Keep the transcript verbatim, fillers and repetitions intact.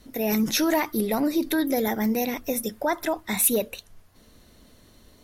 De anchura y longitud de la bandera es de cuatro a siete.